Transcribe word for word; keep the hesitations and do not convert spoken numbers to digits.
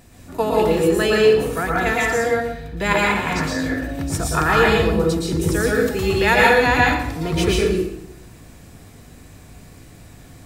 Call this label front caster, back caster. So I am going to insert the battery pack. Make sure you